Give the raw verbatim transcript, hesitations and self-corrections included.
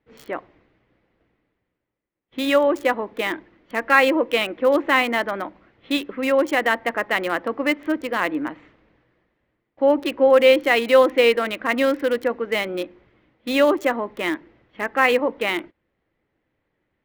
被用者保険、社会保険、共済などの被扶養者だった方には特別措置があります。後期高齢者医療制度に加入する直前に、被用者保険、社会保険、